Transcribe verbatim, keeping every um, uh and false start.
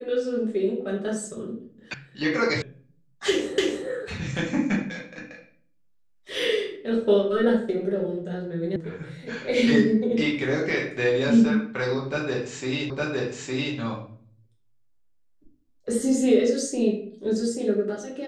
Menos un fin, ¿cuántas son? Yo creo que... El juego de las cien preguntas, me viene a ti. Y, y creo que deberían ser preguntas de sí, no. Sí, sí, eso sí, eso sí. Lo que pasa es que